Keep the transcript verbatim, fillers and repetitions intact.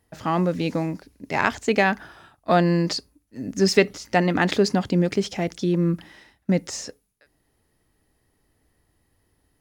Frauenbewegung der achtziger. Und es wird dann im Anschluss noch die Möglichkeit geben, mit